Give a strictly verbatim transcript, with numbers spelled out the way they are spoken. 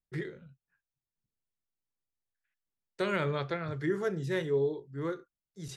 比如当然了，当然了，比如说你现在有，比如说一千